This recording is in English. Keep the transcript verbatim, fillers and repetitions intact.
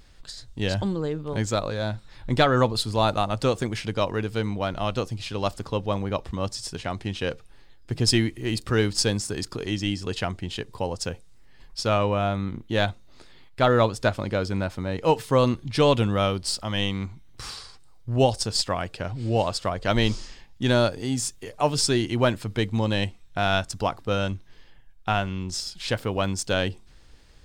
Yeah, it's unbelievable. Exactly, yeah. And Gary Roberts was like that, and I don't think we should have got rid of him when. I don't think he should have left the club when we got promoted to the Championship, because he he's proved since that he's, he's easily Championship quality. So um, yeah, Gary Roberts definitely goes in there for me. Up front, Jordan Rhodes. I mean, pff, what a striker! What a striker! I mean, you know, he's obviously he went for big money uh, to Blackburn and Sheffield Wednesday.